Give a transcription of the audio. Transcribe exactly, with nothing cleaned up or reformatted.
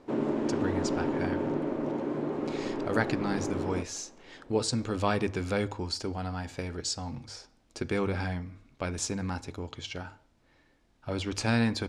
to bring us back home. I recognised the voice. Watson provided the vocals to one of my favourite songs, To Build a Home by the Cinematic Orchestra. I was returning to a